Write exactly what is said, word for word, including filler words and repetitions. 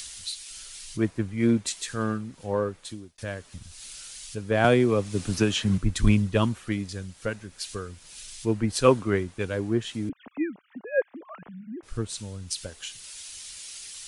with the view to turn or to attack him. The value of the position between Dumfries and Fredericksburg will be so great that I wish you personal inspection.